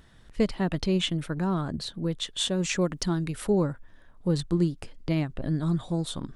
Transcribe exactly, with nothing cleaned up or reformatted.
fit habitation for gods, which so short a time before was bleak, damp, and unwholesome.